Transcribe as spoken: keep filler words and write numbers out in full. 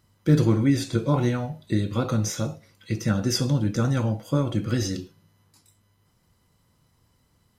Pedro Luis de Orléans et Bragança était un descendant du dernier empereur du Brésil.